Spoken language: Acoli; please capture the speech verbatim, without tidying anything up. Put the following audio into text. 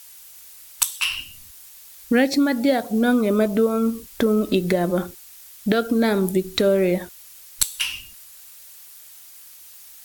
Rec madyak nonge madwong tung I gaba dog nam Victoria.